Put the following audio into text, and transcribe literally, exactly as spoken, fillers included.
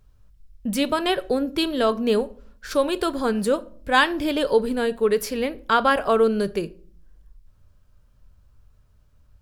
জীবনের অন্তিম লগ্নেও শমিত ভঞ্জ প্রাণ ঢেলে অভিনয় করেছিলেন আবার অরণ্যতে।